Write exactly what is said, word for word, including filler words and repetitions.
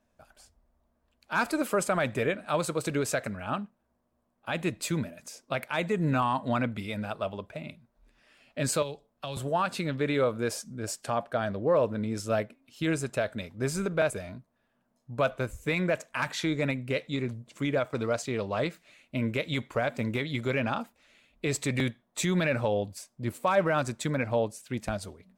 times. After the first time I did it, I was supposed to do a second round. I did two minutes. Like, I did not want to be in that level of pain. And so I was watching a video of this, this top guy in the world, and he's like, here's the technique. This is the best thing. But the thing that's actually going to get you to freed up for the rest of your life and get you prepped and get you good enough is to do two minute holds, do five rounds of two minute holds three times a week.